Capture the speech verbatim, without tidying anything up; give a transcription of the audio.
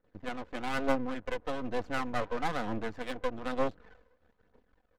Nacional muy pronto, donde sean balconadas, donde seguir pendurados